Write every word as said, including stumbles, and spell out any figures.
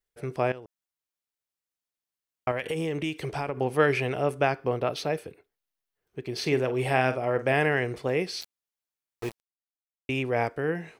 file, our A M D compatible version of Backbone.Siphon. We can see that we have our banner in place, the wrapper,